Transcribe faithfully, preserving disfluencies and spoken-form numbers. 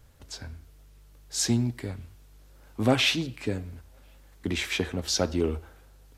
otcem, synkem, vašíkem, když všechno vsadil